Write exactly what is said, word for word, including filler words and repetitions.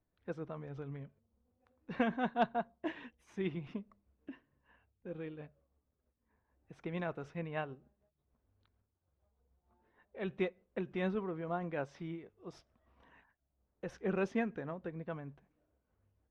Ese también es el mío. Sí, terrible. Es que Minato es genial. Él, tie- él tiene su propio manga, sí. os- Es, es reciente, ¿no? Técnicamente.